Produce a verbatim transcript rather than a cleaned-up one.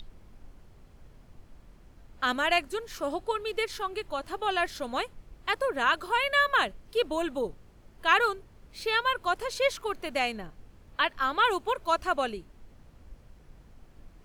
আমার একজন সহকর্মীদের সঙ্গে কথা বলার সময় এত রাগ হয় না আমার কি বলবো, কারণ সে আমার কথা শেষ করতে দেয় না আর আমার ওপর কথা বলে।